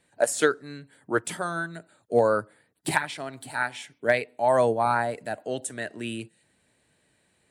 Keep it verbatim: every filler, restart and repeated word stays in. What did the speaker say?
a certain return or cash on cash, right, R O I that ultimately